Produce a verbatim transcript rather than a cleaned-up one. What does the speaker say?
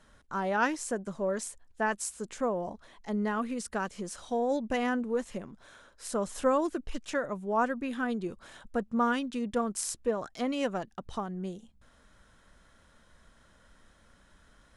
"Aye, aye," said the horse, "that's the Troll, and now he's got his whole band with him. So throw the pitcher of water behind you, but mind you don't spill any of it upon me."